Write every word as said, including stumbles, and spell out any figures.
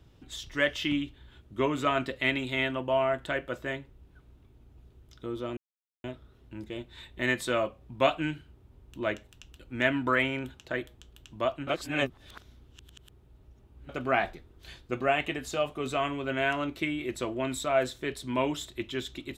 stretchy, goes on to any handlebar type of thing. Goes on that, okay? And it's a button, like membrane type button. That's it. The bracket. The bracket itself goes on with an Allen key. It's a one size fits most. It just it's